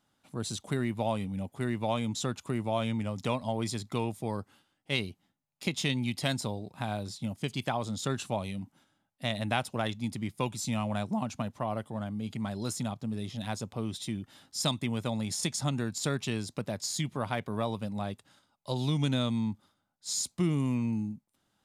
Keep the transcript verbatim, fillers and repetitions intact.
versus query volume. You know, query volume, search query volume, you know, don't always just go for, hey, kitchen utensil has, you know, fifty thousand search volume. And, and that's what I need to be focusing on when I launch my product or when I'm making my listing optimization, as opposed to something with only six hundred searches, but that's super hyper relevant, like aluminum spoon